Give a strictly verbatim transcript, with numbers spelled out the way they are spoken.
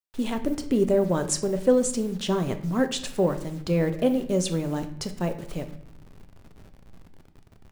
He happened to be there once when a Philistine giant marched forth and dared any Israelite to fight with him.